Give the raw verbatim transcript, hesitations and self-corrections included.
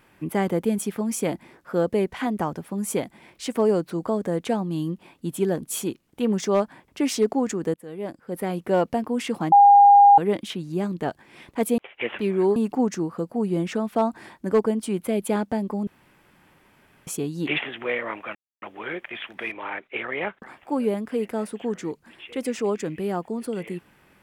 潜在的电气风险和被绊倒的风险，是否有足够的照明以及冷气。蒂姆说，这时雇主的责任和在一个办公室环境责任是一样的。他建议，比如雇主和雇员双方能够根据在家办公协议。雇员可以告诉雇主，这就是我准备要工作的地方。